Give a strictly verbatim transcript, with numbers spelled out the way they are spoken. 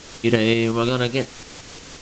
Today we're gonna get